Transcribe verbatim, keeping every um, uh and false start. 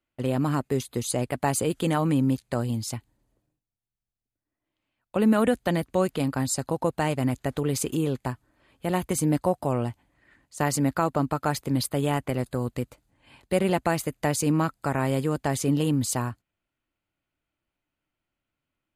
ja maha pystyssä eikä pääse ikinä omiin mittoihinsa. Olimme odottaneet poikien kanssa koko päivän, että tulisi ilta, ja lähtisimme kokolle. Saisimme kaupan pakastimesta jäätelötuutit. Perillä paistettaisiin makkaraa ja juotaisiin limsaa.